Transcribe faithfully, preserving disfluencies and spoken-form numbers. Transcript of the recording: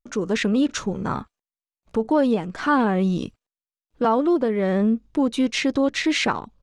主的什么益处呢？不过眼看而已。劳碌的人不拘吃多吃少，